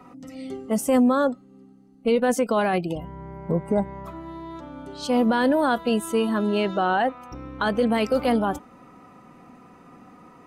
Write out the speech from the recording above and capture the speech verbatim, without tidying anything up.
वैसे अम्मा मेरे पास एक और आइडिया है। वो क्या? शहरबानो आपी से हम ये बात आदिल भाई को कहलवा